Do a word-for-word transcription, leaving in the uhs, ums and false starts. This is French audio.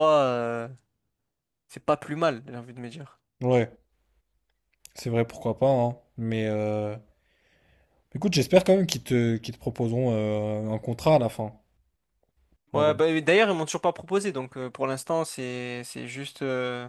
euh, c'est pas plus mal, j'ai envie de me dire. Ouais, c'est vrai, pourquoi pas, hein. Mais euh, écoute, j'espère quand même qu'ils te, qu'ils te proposeront euh, un contrat à la fin. Ouais, Là-bas. bah, d'ailleurs, ils m'ont toujours pas proposé, donc euh, pour l'instant, c'est c'est juste. euh,